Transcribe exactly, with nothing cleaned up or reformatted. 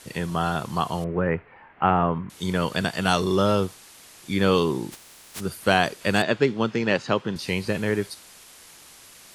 in my my own way. Um, you know, and and I love, you know, the fact, and I, I think one thing that's helping change that narrative